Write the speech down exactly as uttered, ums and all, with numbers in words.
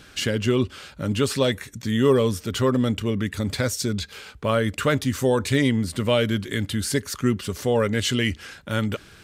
schedule. And just like the Euros, the tournament will be contested by twenty-four teams divided into six groups of four initially. And